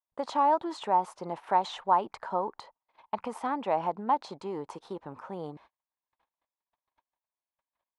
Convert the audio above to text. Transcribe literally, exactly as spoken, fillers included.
The child was dressed in a fresh white coat, and Cassandra had much ado to keep him clean.